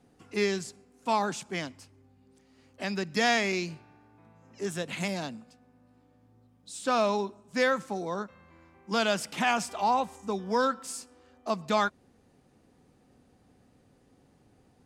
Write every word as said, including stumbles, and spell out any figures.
is far spent, and the day is at hand. So, therefore, let us cast off the works of darkness